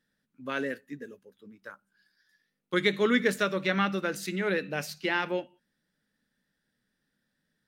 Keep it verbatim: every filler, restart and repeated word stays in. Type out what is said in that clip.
valerti dell'opportunità. Poiché colui che è stato chiamato dal Signore da schiavo